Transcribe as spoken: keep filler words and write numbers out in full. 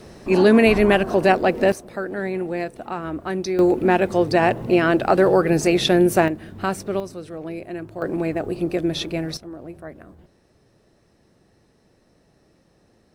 Eliminating medical debt like this, partnering with um, Undo Medical Debt and other organizations and hospitals was really an important way that we can give Michiganders some relief right now.